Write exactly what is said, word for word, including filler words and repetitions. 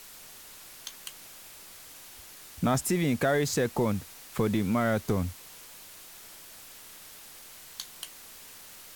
Na Steven carry second for the marathon.